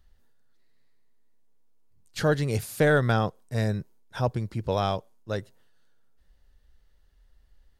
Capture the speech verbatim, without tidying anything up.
charging a fair amount and helping people out. Like,